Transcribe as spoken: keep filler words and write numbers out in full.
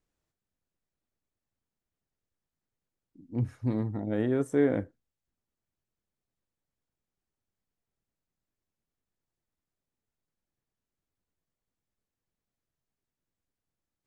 Aí você.